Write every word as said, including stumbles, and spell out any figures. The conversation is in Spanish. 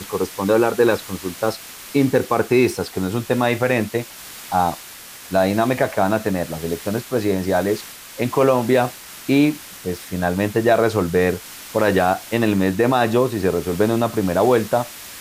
corresponde hablar de las consultas interpartidistas, que no es un tema diferente a la dinámica que van a tener las elecciones presidenciales en Colombia y pues finalmente ya resolver por allá en el mes de mayo, si se resuelve en una primera vuelta,